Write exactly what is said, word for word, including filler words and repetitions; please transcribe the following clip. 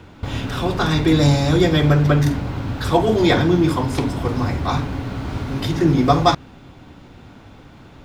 เขาตายไปแล้วยังไงมันมันเขาก็คงอยากให้มึงมีความสุขกับคนใหม่ปะมึงคิดถึงนี้บ้างปะ